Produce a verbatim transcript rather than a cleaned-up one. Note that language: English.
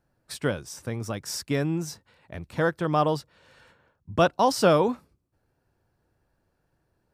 extras, things like skins and character models, but also